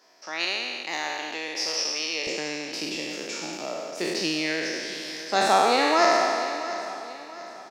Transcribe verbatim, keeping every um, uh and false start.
praying and doing social media and teaching for fifteen years. So I thought, you know what?